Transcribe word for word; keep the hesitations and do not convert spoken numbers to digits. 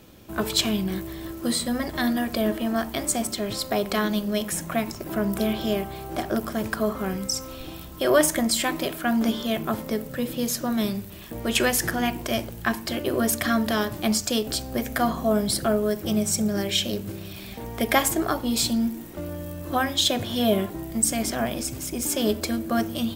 of China, whose women honor their female ancestors by donning wigs crafted from their hair that look like cow horns. It was constructed from the hair of the previous woman, which was collected after it was combed out and stitched with cow horns or wood in a similar shape. The custom of using horn-shaped hair accessories is said to both